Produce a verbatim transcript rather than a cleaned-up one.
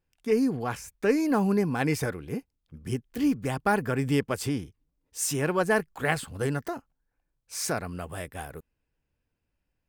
केही वास्तै नहुने मानिसहरूले भित्री व्यापार गरिदिएपछि सेयर बजार क्र्यास हुँदैन त? सरम नभएकाहरू!